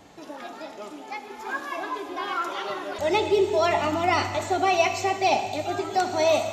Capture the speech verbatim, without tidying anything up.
অনেকদিন পর আমরা সবাই একসাথে একত্রিত হয়ে